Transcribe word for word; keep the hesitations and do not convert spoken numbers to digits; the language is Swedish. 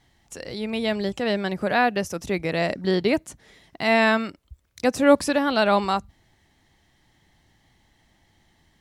Ju mer jämlika vi människor är, desto tryggare blir det. Eh, jag tror också det handlar om att